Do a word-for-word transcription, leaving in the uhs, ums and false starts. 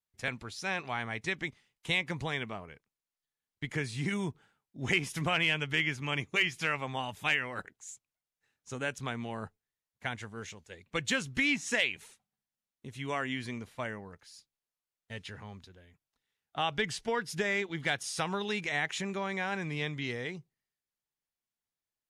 ten percent. Why am I tipping? Can't complain about it because you waste money on the biggest money waster of them all, fireworks. So that's my more controversial take. But just be safe if you are using the fireworks at your home today. Uh, big sports day. We've got Summer League action going on in the N B A.